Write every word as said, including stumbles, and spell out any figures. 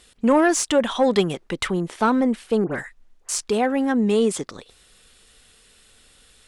Nora stood holding it between thumb and finger, staring amazedly.